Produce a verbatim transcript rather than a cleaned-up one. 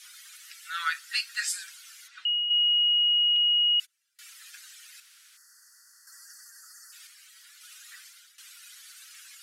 No, I think this is the...